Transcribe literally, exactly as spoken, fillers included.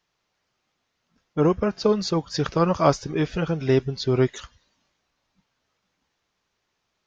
Robertson zog sich danach aus dem öffentlichen Leben zurück.